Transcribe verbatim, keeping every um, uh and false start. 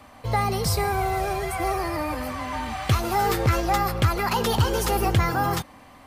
Pas les choses, non. Allô, allô, allô, et des, et des choses de paro.